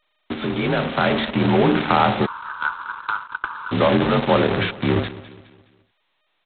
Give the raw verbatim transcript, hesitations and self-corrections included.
Zu jener Zeit die Mondphasen eine besondere Rolle gespielt.